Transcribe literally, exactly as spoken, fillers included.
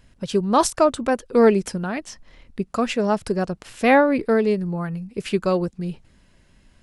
But you must go to bed early tonight, because you'll have to get up very early in the morning if you go with me.